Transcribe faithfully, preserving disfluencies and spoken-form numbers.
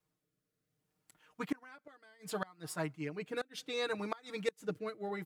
We can wrap our minds around this idea, and we can understand, and we might even get to the point where we've